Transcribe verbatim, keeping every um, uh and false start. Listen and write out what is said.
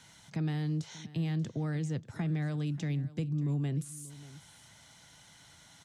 recommend, and or is it primarily during big moments?